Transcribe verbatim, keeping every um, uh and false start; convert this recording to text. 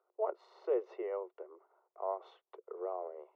What says he of them? Asked Raleigh.